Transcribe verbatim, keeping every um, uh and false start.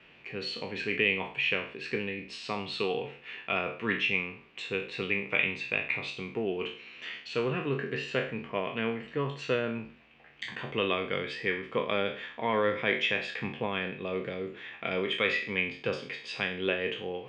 because obviously being off the shelf, it's going to need some sort of uh, bridging to, to link that into their custom board. So we'll have a look at this second part. Now we've got um, a couple of logos here. We've got a R O H S compliant logo, uh, which basically means it doesn't contain lead or